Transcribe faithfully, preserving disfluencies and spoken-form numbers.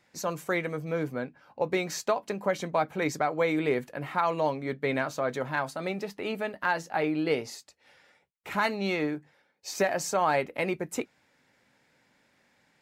on freedom of movement, or being stopped and questioned by police about where you lived and how long you'd been outside your house. I mean, just even as a list, can you set aside any particular